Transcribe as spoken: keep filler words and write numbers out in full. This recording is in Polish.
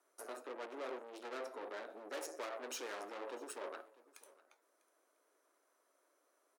Miasta wprowadziła również dodatkowe, bezpłatne przejazdy autobusowe.